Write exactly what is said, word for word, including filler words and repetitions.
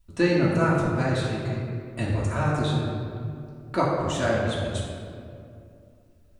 Meteen aan tafel bijschikken en wat aten ze? Kapoesijnesbespen.